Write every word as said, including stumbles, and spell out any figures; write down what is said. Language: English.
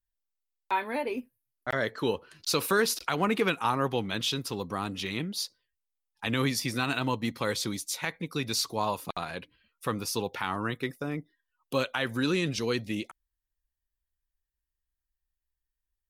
I'm ready. All right, cool. So first, I want to give an honorable mention to LeBron James. I know he's he's not an M L B player, so he's technically disqualified from this little power ranking thing. But I really enjoyed the